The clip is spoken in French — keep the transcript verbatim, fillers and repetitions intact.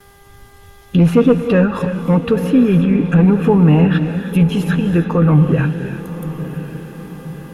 Les électeurs ont aussi élu un nouveau maire du district de Columbia.